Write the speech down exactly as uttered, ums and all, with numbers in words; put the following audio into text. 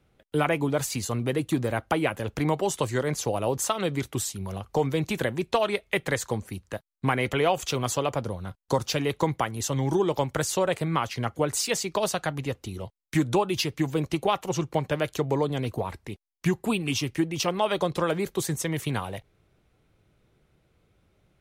La regular season vede chiudere appaiate al primo posto Fiorenzuola, Ozzano e Virtus Imola, con ventitré vittorie e tre sconfitte. Ma nei playoff c'è una sola padrona. Corcelli e compagni sono un rullo compressore che macina qualsiasi cosa capiti a tiro. Più dodici e più ventiquattro sul Ponte Vecchio Bologna nei quarti. Più quindici e più diciannove contro la Virtus in semifinale.